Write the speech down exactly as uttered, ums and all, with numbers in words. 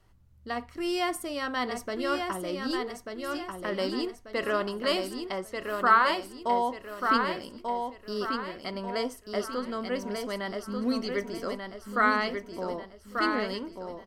La cría se llama en la español alevin, en español alevin, pero en inglés es fries o fingerling. Y en inglés estos nombres me suenan muy divertidos. Fries o fingerling